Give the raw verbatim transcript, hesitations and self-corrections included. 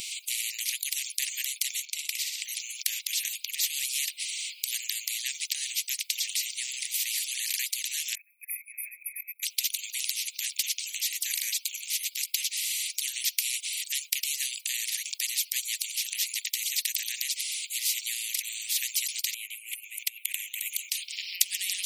eh, nos recuerdan permanentemente. Nunca ha pasado. Por eso ayer, cuando en el ámbito de los pactos el señor Feijóo les recordaba pactos con Bildu, sus pactos con los etarras, con sus pactos con los que han querido eh, romper España, como son los independencias catalanes, el señor Sánchez no tenía ningún argumento para hablar en contra. Bueno, y